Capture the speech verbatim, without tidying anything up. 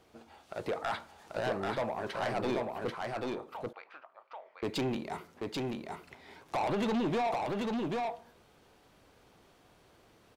呃点儿啊，点儿到网上查一下都有，到网上查一下都有。这北市长叫赵北，这经理啊，这经理啊，搞的这个目标，搞的这个目标。